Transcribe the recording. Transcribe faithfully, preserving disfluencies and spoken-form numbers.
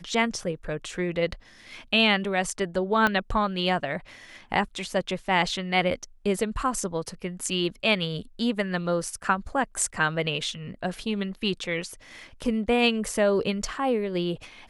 gently protruded, and rested the one upon the other, after such a fashion that it is impossible to conceive any, even the most complex combination of human features, conveying so entirely